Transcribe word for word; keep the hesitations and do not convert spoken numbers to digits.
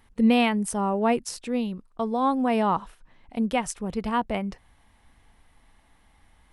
The man saw a white stream a long way off and guessed what had happened.